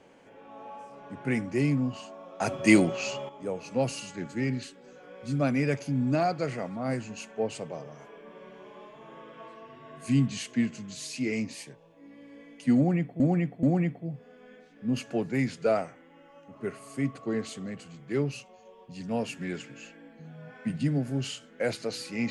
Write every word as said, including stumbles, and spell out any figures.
e prendei-nos a Deus e aos nossos deveres, de maneira que nada jamais nos possa abalar. Vinde, Espírito de ciência, que único, único, único nos podeis dar o perfeito conhecimento de Deus e de nós mesmos. Pedimos-vos esta ciência